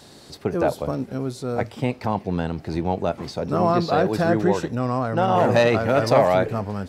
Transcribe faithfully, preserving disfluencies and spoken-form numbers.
Let's put it, it that was way. Fun. It was. Uh, I can't compliment him because he won't let me, so I didn't no, just say I, it was I rewarding. No, no, I remember. No, hey, I, that's I all right. Compliments.